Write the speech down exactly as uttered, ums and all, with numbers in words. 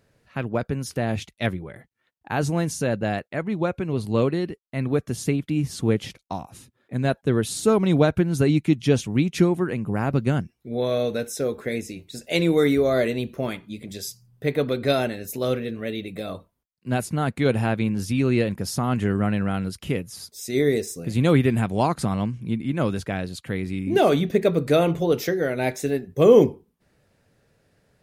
had weapons stashed everywhere. Asselin said that every weapon was loaded and with the safety switched off, and that there were so many weapons that you could just reach over and grab a gun. Whoa, that's so crazy. Just anywhere you are at any point, you can just pick up a gun and it's loaded and ready to go. And that's not good having Zelia and Cassandra running around as kids. Seriously. Because you know he didn't have locks on him. You, you know this guy is just crazy. No, you pick up a gun, pull the trigger on accident, boom.